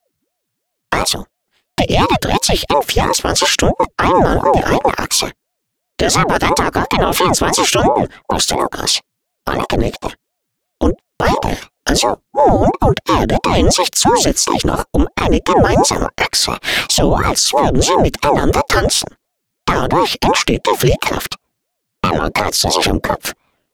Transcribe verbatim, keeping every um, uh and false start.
Also, die Erde dreht sich in vierundzwanzig Stunden einmal um die eigene Achse. Deshalb hat ein Tag auch genau vierundzwanzig Stunden, wusste Lukas. Alle knickten. Und beide, also Mond und Erde, drehen sich zusätzlich noch um eine gemeinsame Achse, so als würden sie miteinander tanzen. Dadurch entsteht die Fliehkraft. Emma kratzte sich am Kopf.